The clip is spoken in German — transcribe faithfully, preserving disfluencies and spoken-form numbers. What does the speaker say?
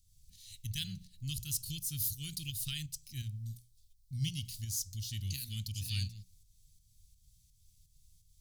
Dann noch das kurze Freund oder Feind äh, Mini-Quiz, Bushido, gerne, Freund oder Feind. Gerne.